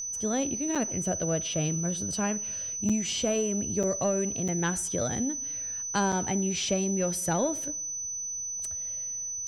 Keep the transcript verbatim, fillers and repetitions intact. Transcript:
masculine, you can kind of insert the word shame most of the time. You shame your own inner masculine um, and you shame yourself.